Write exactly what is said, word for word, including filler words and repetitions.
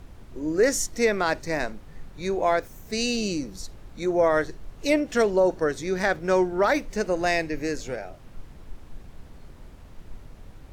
Listim atem. You are thieves. You are interlopers. You have no right to the land of Israel.